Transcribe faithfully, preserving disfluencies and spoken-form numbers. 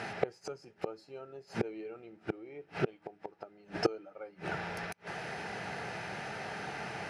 Estas situaciones debieron influir el comportamiento de la reina.